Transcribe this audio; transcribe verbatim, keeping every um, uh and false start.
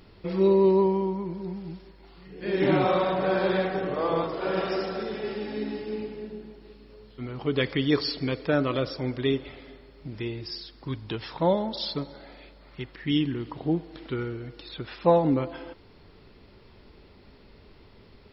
vous. Et avec votre esprit. Je suis heureux d'accueillir ce matin dans l'Assemblée des Scouts de France et puis le groupe de, qui se forme